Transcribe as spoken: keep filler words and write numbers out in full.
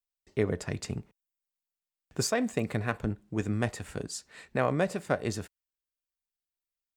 irritating. The same thing can happen with metaphors. Now, a metaphor is a